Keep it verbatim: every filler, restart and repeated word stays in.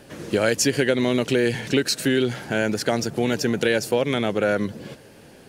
Ja, jetzt sicher gerade mal noch ein bisschen Glücksgefühl. Das Ganze gewonnen, jetzt sind wir drei eins vorne, aber ähm,